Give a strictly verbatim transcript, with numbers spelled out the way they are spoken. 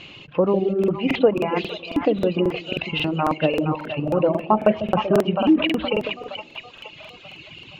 Foram vistoriados trinta e dois municípios do Jornal Galeão Mourão, com a participação de vinte por cento